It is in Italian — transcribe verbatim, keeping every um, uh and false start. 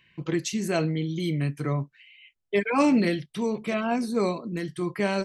precisa al millimetro, però nel tuo caso, nel tuo caso